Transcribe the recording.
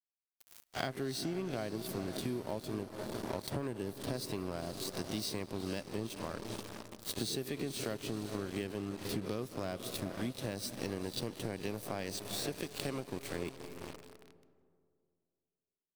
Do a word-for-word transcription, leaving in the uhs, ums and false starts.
After receiving guidance from the two alternate, alternative testing labs that these samples met benchmarks, specific instructions were given to both labs to retest in an attempt to identify a specific chemical trait